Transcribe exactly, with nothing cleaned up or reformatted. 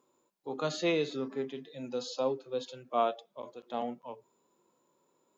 Kokase is located in the southwestern part of the town of